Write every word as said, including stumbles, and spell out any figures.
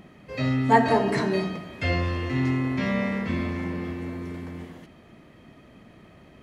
Let them come in.